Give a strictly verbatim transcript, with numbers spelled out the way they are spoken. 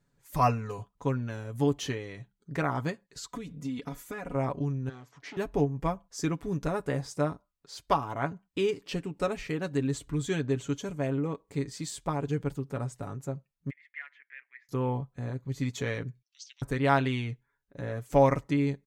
fallo, con voce grave. Squiddy afferra un fucile a pompa, se lo punta alla testa, spara e c'è tutta la scena dell'esplosione del suo cervello che si sparge per tutta la stanza. Mi dispiace per questo, eh, come si dice, materiali eh, forti